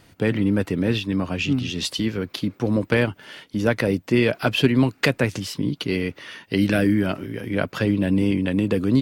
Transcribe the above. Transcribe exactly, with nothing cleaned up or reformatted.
Une hématémèse, une hémorragie mmh. digestive qui, pour mon père, Isaac, a été absolument cataclysmique et, et il a eu, après une année, une année d'agonie.